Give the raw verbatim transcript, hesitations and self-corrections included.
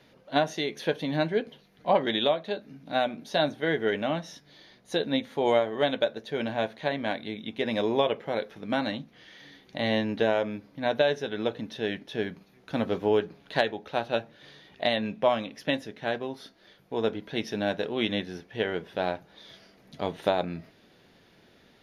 R C X fifteen hundred. I really liked it. Um, sounds very very nice. Certainly for uh, around about the two and a half K mark, you, you're getting a lot of product for the money. And um, you know, those that are looking to to kind of avoid cable clutter and buying expensive cables, well, they'll be pleased to know that all you need is a pair of uh, of um,